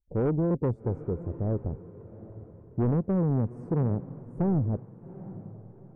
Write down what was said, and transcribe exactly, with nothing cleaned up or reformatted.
工業都市として栄えた。夢タウンや津代のせんはっぴゃく